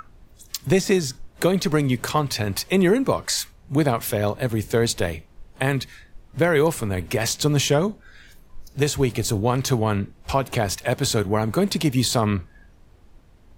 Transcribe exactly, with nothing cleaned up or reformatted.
This is going to bring you content in your inbox without fail every Thursday. And very often there are guests on the show. This week it's a one-to-one podcast episode where I'm going to give you some